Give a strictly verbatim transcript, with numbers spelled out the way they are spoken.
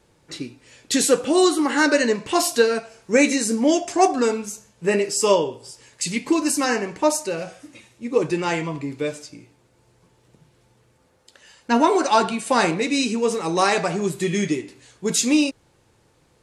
To suppose Muhammad an imposter raises more problems than it solves. Because if you call this man an imposter, you've got to deny your mum gave birth to you. Now one would argue, fine, maybe he wasn't a liar, but he was deluded. Which means